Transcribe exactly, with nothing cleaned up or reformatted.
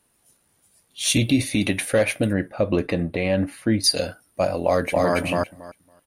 She defeated freshman Republican Dan Frisa by a large margin.